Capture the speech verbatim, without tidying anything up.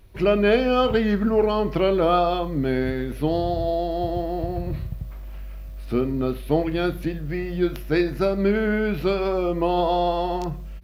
L'année arrive, nous rentre à la maison. Ce ne sont rien, Sylvie, ces amusements.